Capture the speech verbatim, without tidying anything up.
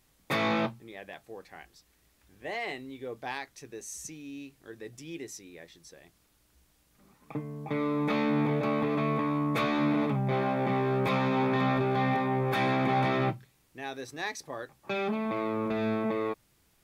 And you add that four times. Then you go back to the C, or the D to C, I should say. Now this next part,